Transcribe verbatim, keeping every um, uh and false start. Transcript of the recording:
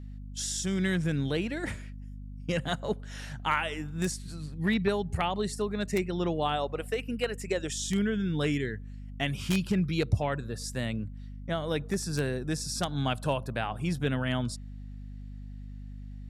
sooner than later. You know, I this rebuild probably still going to take a little while, but if they can get it together sooner than later, and he can be a part of this thing, you know, like this is a this is something I've talked about. He's been around